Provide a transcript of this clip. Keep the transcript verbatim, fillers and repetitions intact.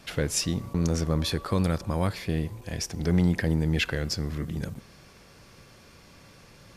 w Szwecji. Nazywam się Konrad Małachwiej, ja jestem dominikaninem mieszkającym w Lublinowie.